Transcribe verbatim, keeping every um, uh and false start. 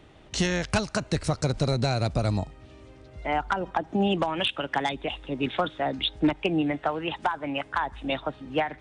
كي قلقتك فقرة الرادار ابارامون؟ قلقتني. بون نشكرك على اتاحة هذه الفرصة باش تمكنني من توضيح بعض النقاط فيما يخص زيارة